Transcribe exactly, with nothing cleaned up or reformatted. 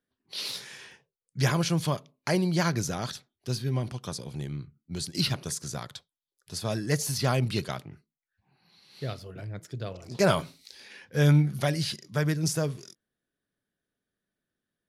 Wir haben schon vor einem Jahr gesagt, dass wir mal einen Podcast aufnehmen müssen. Ich habe das gesagt. Das war letztes Jahr im Biergarten. Ja, so lange hat es gedauert. Genau. Ähm, weil ich, weil wir uns da